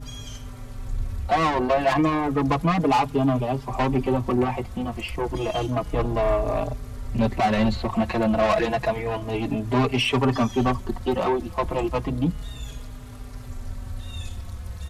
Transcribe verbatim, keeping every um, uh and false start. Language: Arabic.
اه والله احنا ظبطناها بالعافية انا والعيال صحابي كده، كل واحد فينا في الشغل قال ما يلا نطلع العين السخنة كده نروق علينا كام يوم. الشغل كان فيه ضغط كتير قوي الفترة اللي فاتت دي،